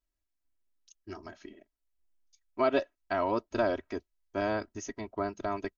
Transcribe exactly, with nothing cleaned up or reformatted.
No me fijé. Vamos a ver a otra, a ver qué tal. Dice que encuentra donde